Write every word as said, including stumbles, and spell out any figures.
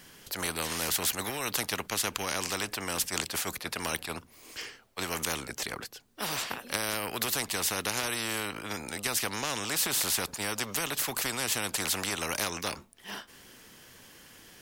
så som igår, och tänkte jag då passa på att elda lite medan det är lite fuktigt i marken. Och det var väldigt trevligt. Oh, eh, och då tänkte jag så här, det här är ju en ganska manlig sysselsättning. Det är väldigt få kvinnor jag känner till som gillar att elda.